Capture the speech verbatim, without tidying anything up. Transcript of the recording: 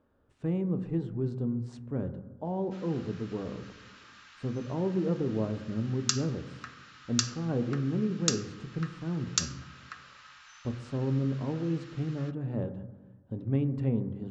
Fame of his wisdom spread all over the world, so that all the other wise men were jealous, and tried in many ways to confound him. But Solomon always came out ahead, and maintained his